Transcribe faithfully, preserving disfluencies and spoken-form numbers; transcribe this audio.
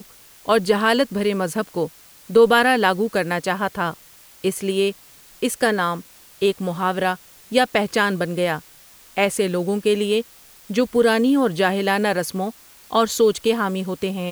اور جہالت بھرے مذہب کو دوبارہ لاگو کرنا چاہا تھا اس لیے اس کا نام ایک محاورہ یا پہچان بن گیا ایسے لوگوں کے لیے جو پرانی اور جاہلانہ رسموں اور سوچ کے حامی ہوتے ہیں۔